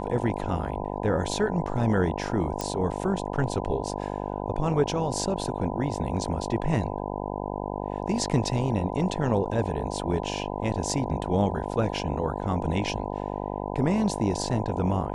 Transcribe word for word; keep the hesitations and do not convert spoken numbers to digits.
every kind, there are certain primary truths or first principles upon which all subsequent reasonings must depend. These contain an internal evidence which, antecedent to all reflection or combination, commands the assent of the mind.